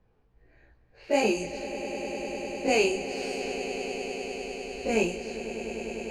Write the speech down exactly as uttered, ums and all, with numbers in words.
Faith, faith, faith.